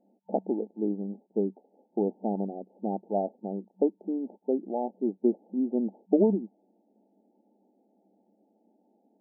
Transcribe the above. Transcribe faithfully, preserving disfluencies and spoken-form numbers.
couple of losing streaks for Salmonite snapped last night. thirteen straight losses this season, forty